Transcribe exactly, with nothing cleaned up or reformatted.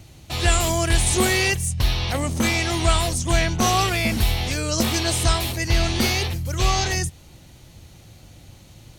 Down the streets, everything around scream boring. You're looking at something you need, but what is